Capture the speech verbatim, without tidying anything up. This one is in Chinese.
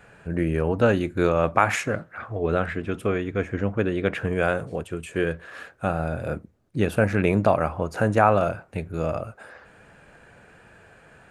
旅游的一个巴士，然后我当时就作为一个学生会的一个成员，我就去，呃，也算是领导，然后参加了那个